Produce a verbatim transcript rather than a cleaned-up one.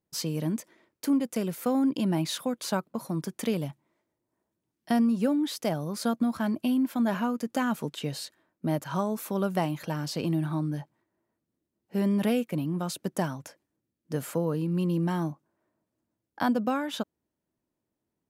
serend toen de telefoon in mijn schortzak begon te trillen. Een jong stel zat nog aan een van de houten tafeltjes met halfvolle wijnglazen in hun handen. Hun rekening was betaald, de fooi minimaal. Aan de bar zat